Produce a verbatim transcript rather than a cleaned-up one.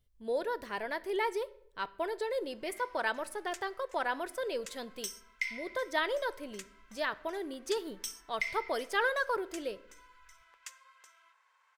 ମୋର ଧାରଣା ଥିଲା ଯେ ଆପଣ ଜଣେ ନିବେଶ ପରାମର୍ଶଦାତାଙ୍କ ପରାମର୍ଶ ନେଉଛନ୍ତି। ମୁଁ ତ ଜାଣି ନଥିଲି ଯେ ଆପଣ ନିଜେ ହିଁ ଅର୍ଥ ପରିଚାଳନା କରୁଥିଲେ।